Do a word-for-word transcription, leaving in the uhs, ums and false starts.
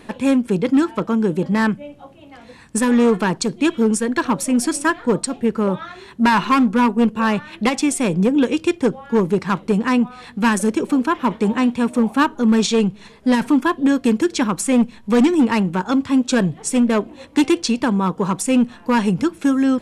thêm về đất nước và con người Việt Nam. Giao lưu và trực tiếp hướng dẫn các học sinh xuất sắc của Topical, bà Hon Brown-Winpai đã chia sẻ những lợi ích thiết thực của việc học tiếng Anh và giới thiệu phương pháp học tiếng Anh theo phương pháp Amazing, là phương pháp đưa kiến thức cho học sinh với những hình ảnh và âm thanh chuẩn, sinh động, kích thích trí tò mò của học sinh qua hình thức phiêu lưu